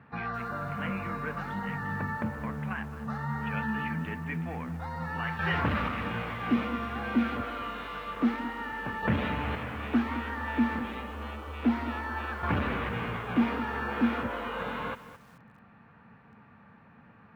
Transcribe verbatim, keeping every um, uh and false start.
Music, play your rhythm stick, or clap, just as you did before, like this.